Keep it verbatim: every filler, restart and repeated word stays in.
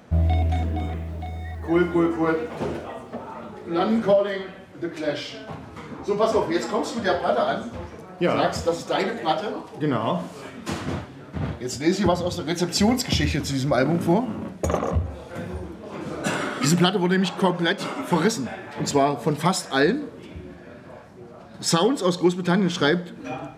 Cool, cool, cool. London Calling, The Clash. So, pass auf, jetzt kommst du mit der Platte an. Ja. Sagst, das ist deine Platte. Genau. Jetzt lese ich was aus der Rezeptionsgeschichte zu diesem Album vor. Diese Platte wurde nämlich komplett verrissen. Und zwar von fast allen. Sounds aus Großbritannien schreibt